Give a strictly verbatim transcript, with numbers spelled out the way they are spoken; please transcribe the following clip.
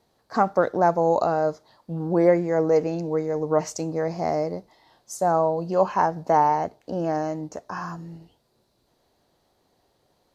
comfort level of where you're living, where you're resting your head. So you'll have that. And um,